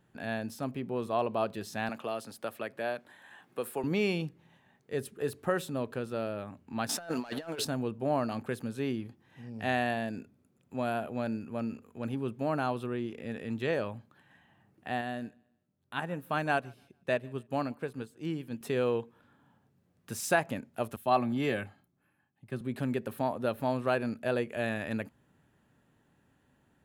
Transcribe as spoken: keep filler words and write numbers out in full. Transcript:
And some people is all about just Santa Claus and stuff like that. But for me, it's it's personal because uh, my son, my younger son, was born on Christmas Eve, mm. and when when when when he was born, I was already in, in jail, and I didn't find out that he was born on Christmas Eve until the second of the following year, because we couldn't get the phone the phones right in L A uh, in the